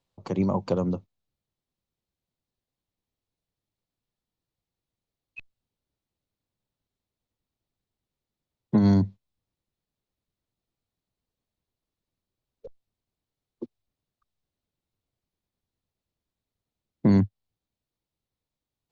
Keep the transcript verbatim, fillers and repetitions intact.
كريم او الكلام ده. امم. امم.